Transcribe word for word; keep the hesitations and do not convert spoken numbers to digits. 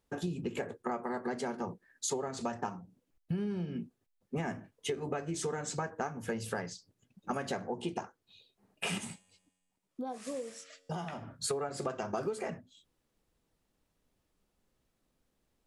lagi dekat para pelajar tau. Seorang sebatang. Hmm, ya, cikgu bagi seorang sebatang french fries. Ha, macam, okey tak? Bagus. Ha, seorang sebatang. Bagus kan?